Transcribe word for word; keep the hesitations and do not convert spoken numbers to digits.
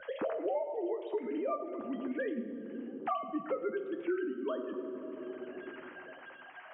It also works so many other ones we can name. Because of its security, like it.